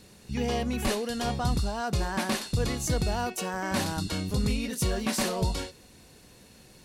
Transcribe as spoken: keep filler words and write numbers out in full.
You had me floating up on cloud nine, but it's about time for me to tell you so.